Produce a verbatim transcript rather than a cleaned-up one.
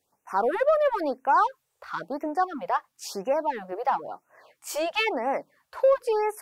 바로 일 번을 보니까 답이 등장합니다. 지게발육이 나와요. 지게는 토지의